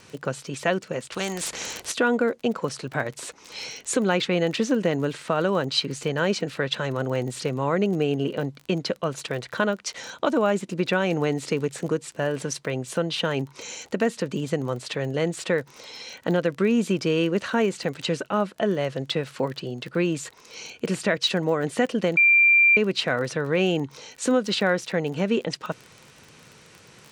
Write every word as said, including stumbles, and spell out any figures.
Gusty southwest winds, stronger in coastal parts. Some light rain and drizzle then will follow on Tuesday night and for a time on Wednesday morning, mainly on, into Ulster and Connacht. Otherwise, it'll be dry on Wednesday with some good spells of spring sunshine. The best of these in Munster and Leinster. Another breezy day with highest temperatures of eleven to fourteen degrees. It'll start to turn more unsettled then with showers or rain. Some of the showers turning heavy and possible.